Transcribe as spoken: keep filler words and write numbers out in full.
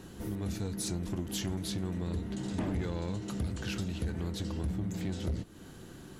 Nummer vierzehn, Produktionszielnummer New York, Landgeschwindigkeit neunzehn Komma fünf, vierundzwanzig